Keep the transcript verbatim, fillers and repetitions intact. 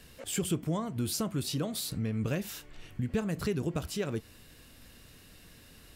Sur ce point, de simples silences, même brefs, lui permettraient de repartir avec